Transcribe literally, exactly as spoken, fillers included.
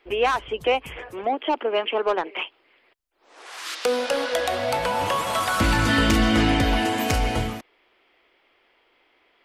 día, así que mucha prudencia al volante.